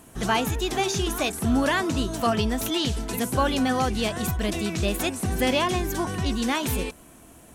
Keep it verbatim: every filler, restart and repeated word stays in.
двадесет и две шейсет Муранди Поли на слив. За Поли мелодия изпрати десет, за реален звук единадесет.